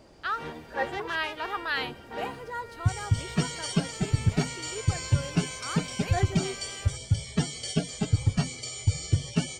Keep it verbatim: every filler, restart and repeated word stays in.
เอ้าทำไมแล้วทำไมબે હજાર છ ના વિશ્વ કપ પછી મેં ટીવી પર જોયેલી આ